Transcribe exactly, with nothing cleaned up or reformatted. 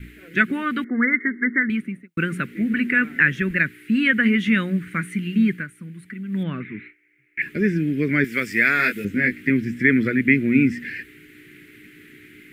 De acordo com esse especialista em segurança pública, a geografia da região facilita a ação dos criminosos. Às vezes ruas mais esvaziadas, né, que tem os extremos ali bem ruins,